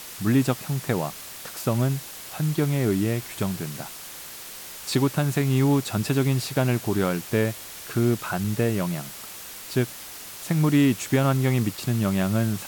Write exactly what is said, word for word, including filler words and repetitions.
물리적 형태와 특성은 환경에 의해 규정된다. 지구 탄생 이후 전체적인 시간을 고려할 때 그 반대 영향, 즉 생물이 주변 환경에 미치는 영향은